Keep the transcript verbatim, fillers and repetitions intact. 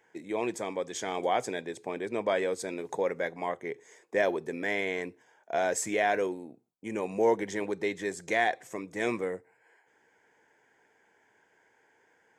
You're only talking about Deshaun Watson at this point. There's nobody else in the quarterback market that would demand uh, Seattle, you know, mortgaging what they just got from Denver.